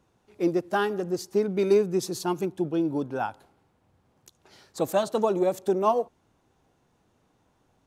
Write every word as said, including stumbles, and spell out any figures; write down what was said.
in the time that they still believe this is something to bring good luck. So first of all, you have to know